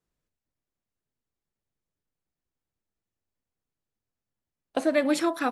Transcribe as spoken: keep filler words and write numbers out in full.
แสดงว่าชอบคา